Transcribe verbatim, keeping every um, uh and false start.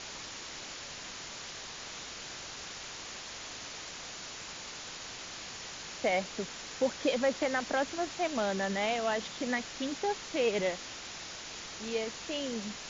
Certo. Porque vai ser na próxima semana, né? Eu acho que na quinta-feira. E assim,